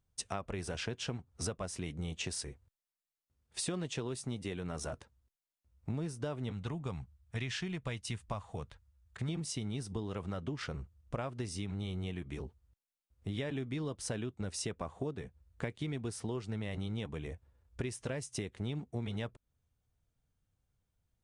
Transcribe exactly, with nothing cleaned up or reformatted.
о произошедшем за последние часы. Все началось неделю назад. Мы с давним другом решили пойти в поход. К ним Синис был равнодушен, правда, зимние не любил. Я любил абсолютно все походы, какими бы сложными они ни были. Пристрастие к ним у меня